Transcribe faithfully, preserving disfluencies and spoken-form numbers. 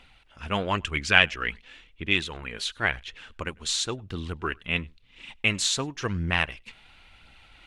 I don't want to exaggerate. It is only a scratch, but it was so deliberate and and so dramatic.